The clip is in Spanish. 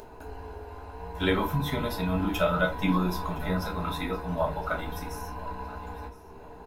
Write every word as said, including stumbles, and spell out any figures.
Legó funciones en un luchador activo de su confianza conocido como Apocalipsis.